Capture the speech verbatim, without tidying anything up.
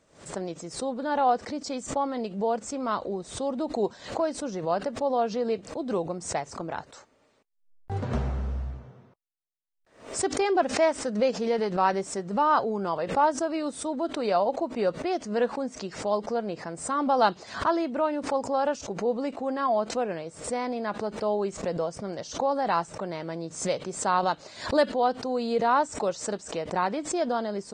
Predstavnici SUBNOR-a otkriće i spomenik borcima u Surduku koji su živote položili u Drugom svetskom ratu. Septembar Fest dve hiljade dvadeset dva u Novoj Pazovi u subotu je okupio pet vrhunskih folklornih ansambala, ali i brojnu folklorašku publiku na otvorenoj sceni na platovu ispred osnovne škole Rastko Nemanjić Sveti Sava. Lepotu i raskoš srpske tradicije doneli su